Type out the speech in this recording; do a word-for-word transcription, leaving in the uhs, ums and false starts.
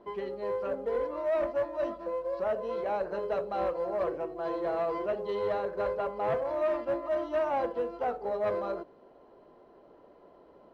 给你三百罗什么三的呀和咱马罗什么呀三的呀和咱马罗什么呀这三个嘛